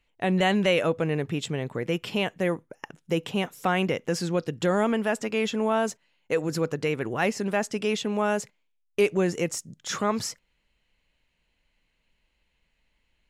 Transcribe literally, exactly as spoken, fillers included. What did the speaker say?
And then they open an impeachment inquiry. They can't, they they can't find it. This is what the Durham investigation was. It was what the David Weiss investigation was. It was, it's Trump's